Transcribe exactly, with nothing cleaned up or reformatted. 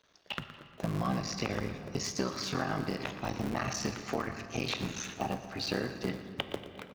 The monastery is still surrounded by the massive fortifications that have preserved it.